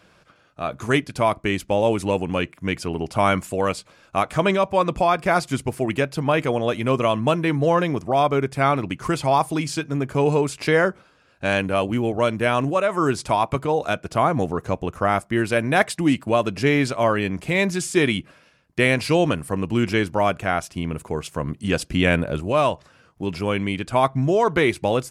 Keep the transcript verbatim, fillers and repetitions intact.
Uh, great to talk baseball. Always love when Mike makes a little time for us. Uh, coming up on the podcast, just before we get to Mike, I want to let you know that on Monday morning with Rob out of town, it'll be Chris Hoffley sitting in the co-host chair, and uh, we will run down whatever is topical at the time over a couple of craft beers. And next week, while the Jays are in Kansas City, Dan Schulman from the Blue Jays broadcast team, and of course from E S P N as well, will join me to talk more baseball. It's